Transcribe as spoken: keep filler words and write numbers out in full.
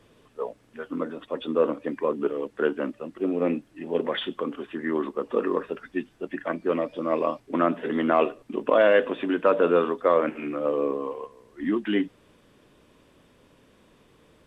Deci nu mergem să facem doar un simplu act de prezență. În primul rând, e vorba și pentru C V-ul jucătorilor, să câștigi, să fii campion național la un an terminal. După aia ai posibilitatea de a juca în uh, Youth League.